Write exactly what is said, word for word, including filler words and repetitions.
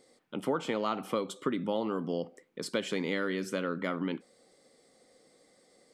Unfortunately, a lot of folks pretty vulnerable, especially in areas that are government